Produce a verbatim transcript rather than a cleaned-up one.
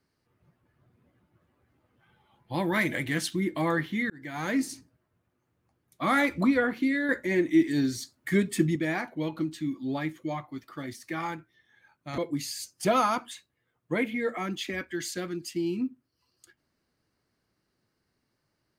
All right, I guess we are here, guys. All right, we are here, and it is good to be back. Welcome to Life Walk with Christ God. Uh, but we stopped right here on chapter seventeen.